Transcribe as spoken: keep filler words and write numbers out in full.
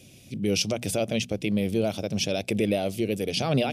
ביושבה כשרת המשפטים העבירה החלטת ממשלה כדי להעביר את זה לשם. אני רק